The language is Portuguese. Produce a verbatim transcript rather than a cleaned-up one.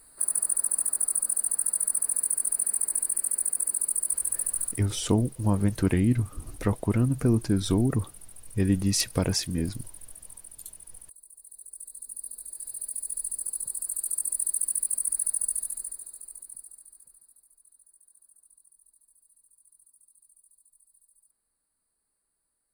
"Eu sou um aventureiro, procurando pelo tesouro?", ele disse para si mesmo.